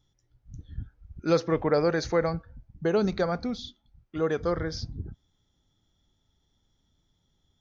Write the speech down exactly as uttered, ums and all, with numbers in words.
Los procuradores fueron Verónica Mathús, Gloria Torres,